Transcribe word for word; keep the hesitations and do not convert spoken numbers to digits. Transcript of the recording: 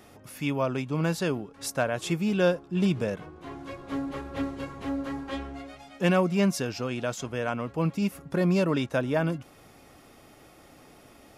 Fiul al lui Dumnezeu, starea civilă, liber. În audiență joi la suveranul pontif, premierul italian